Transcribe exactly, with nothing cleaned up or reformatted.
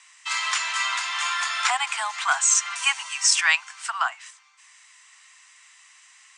Anakel Plus, giving you strength for life.